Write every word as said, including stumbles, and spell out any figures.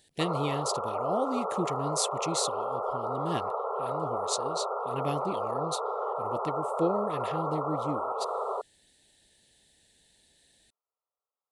Then he asked about all the accoutrements which he saw upon the men and the horses, and about the arms, and what they were for, and how they were used.